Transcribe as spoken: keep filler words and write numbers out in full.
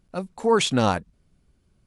Of course not.